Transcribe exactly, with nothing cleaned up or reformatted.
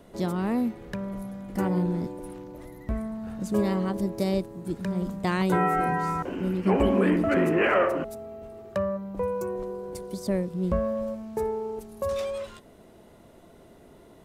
jar. God damn it. This means I have to die, like, dying first. Then you can put me in the jar. To preserve me.